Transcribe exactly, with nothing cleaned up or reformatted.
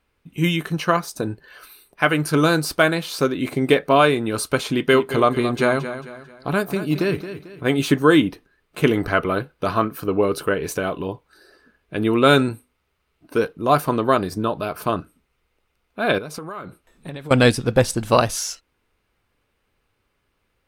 who you can trust, and having to learn Spanish so that you can get by in your specially built Colombian jail? I don't think you do. I think you should read Killing Pablo, The Hunt for the World's Greatest Outlaw, and you'll learn that life on the run is not that fun. Hey, that's a rhyme. And everyone knows that the best advice